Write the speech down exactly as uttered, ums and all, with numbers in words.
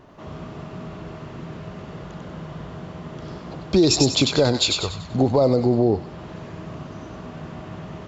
песня чеканщиков губа на губу.